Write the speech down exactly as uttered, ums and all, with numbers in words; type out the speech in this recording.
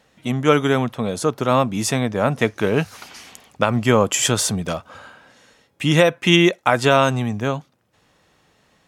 인별그램을 통해서 드라마 미생에 대한 댓글 남겨주셨습니다. 비해피 아자님인데요.